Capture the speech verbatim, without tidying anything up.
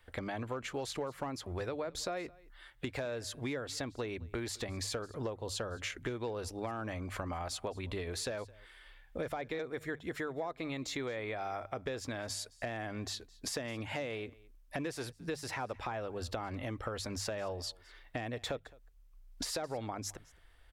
recommend virtual storefronts with a website because we are simply boosting ser- local search. Google is learning from us what we do. So if I go, if you're if you're walking into a uh, a business and saying, hey, and this is this is how the pilot was done, in-person sales, and it took several months.